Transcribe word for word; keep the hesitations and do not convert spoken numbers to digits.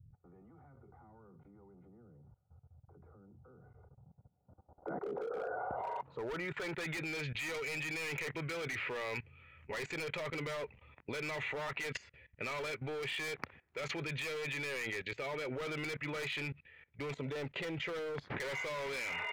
then you have the power of geoengineering to turn Earth back into Earth. So where do you think they're getting this geoengineering capability from? Why are you sitting there talking about letting off rockets and all that bullshit? That's what the geoengineering is. Just all that weather manipulation, doing some damn chemtrails. Okay, that's all them.